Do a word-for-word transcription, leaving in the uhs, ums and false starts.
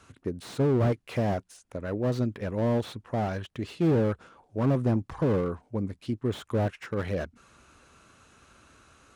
did so like cats that I wasn't at all surprised to hear one of them purr when the keeper scratched her head.